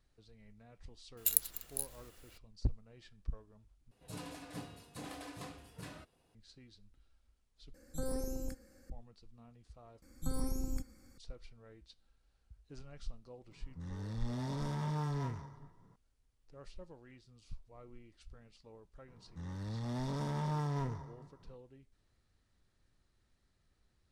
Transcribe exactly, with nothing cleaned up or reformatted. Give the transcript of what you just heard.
using a natural service or artificial insemination program season. Performance of ninety-five conception rates is an excellent goal to shoot for. There are several reasons why we experience lower pregnancy rates. Lower fertility,